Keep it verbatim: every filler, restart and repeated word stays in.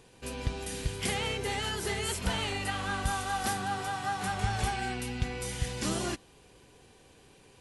Em Deus esperar.